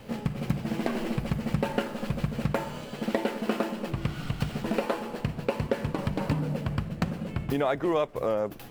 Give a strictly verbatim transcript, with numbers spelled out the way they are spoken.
You know, I grew up uh,